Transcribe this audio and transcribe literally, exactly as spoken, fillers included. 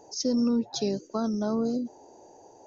se n'ukekwa na we